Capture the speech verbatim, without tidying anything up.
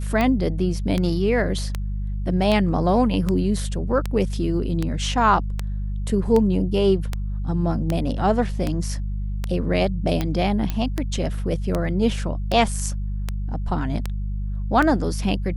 friended these many years, the man Maloney who used to work with you in your shop, to whom you gave, among many other things, a red bandana handkerchief with your initial S upon it. One of those handkerchiefs